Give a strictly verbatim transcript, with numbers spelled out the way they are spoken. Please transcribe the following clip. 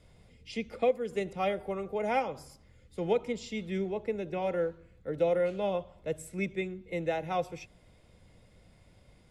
She covers the entire quote-unquote house. So what can she do? What can the daughter or daughter-in-law that's sleeping in that house?